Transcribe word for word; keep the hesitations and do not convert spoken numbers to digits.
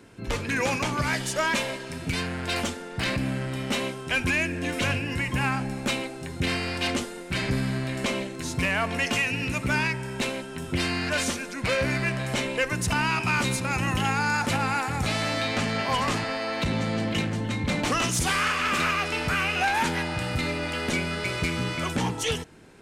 Put me on the right track, and then you let me down. Stab me in the back, yes you do, baby, every time I turn around. Oh, criticize my love, won't you